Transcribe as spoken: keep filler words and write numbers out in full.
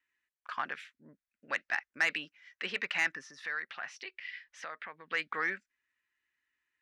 kind of went back. Maybe the hippocampus is very plastic, so it probably grew